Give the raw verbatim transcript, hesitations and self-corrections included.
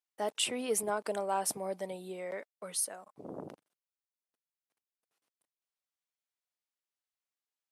That tree is not gonna last more than a year or so.